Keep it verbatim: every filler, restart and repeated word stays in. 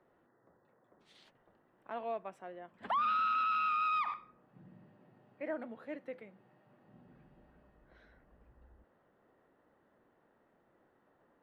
Algo va a pasar ya. ¡Ah! Era una mujer, Tekken.